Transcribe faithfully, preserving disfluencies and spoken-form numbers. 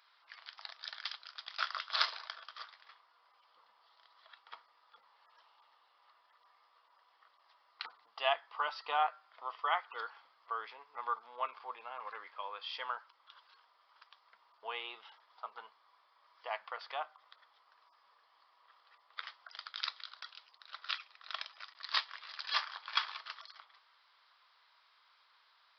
Dak Prescott refractor version, number one forty-nine, whatever you call this, shimmer, wave, something, Dak Prescott.